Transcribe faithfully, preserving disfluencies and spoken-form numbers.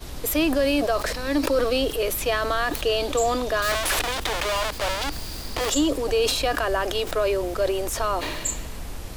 यसै गरी दक्षिण पूर्वी एसियामा केन्टोन गाँस पनि त्यही उद्देश्यका लागि प्रयोग गरिन्छ।